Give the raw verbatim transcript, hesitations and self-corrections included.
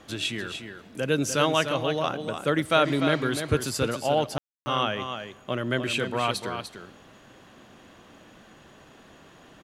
this year. That doesn't sound like a whole lot, but thirty-five new members puts us at an all-time high on our membership roster.